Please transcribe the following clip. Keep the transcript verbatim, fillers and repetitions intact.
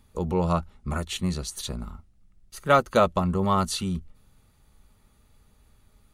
obloha mračny zastřená. Zkrátka pan domácí